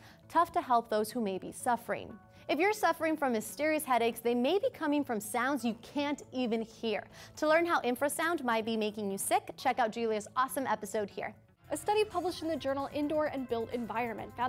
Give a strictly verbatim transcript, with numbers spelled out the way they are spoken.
tough to help those who may be suffering. If you're suffering from mysterious headaches, they may be coming from sounds you can't even hear. To learn how infrasound might be making you sick, check out Julia's awesome episode here. A study published in the journal Indoor and Built Environment found